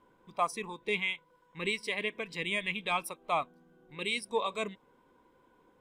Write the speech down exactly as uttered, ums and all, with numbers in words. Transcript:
मुतासिर होते हैं। मरीज चेहरे पर झुर्रियां नहीं डाल सकता। मरीज को अगर